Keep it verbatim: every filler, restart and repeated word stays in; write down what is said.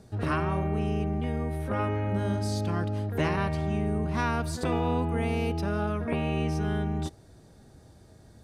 How we knew from the start that you have so great a reason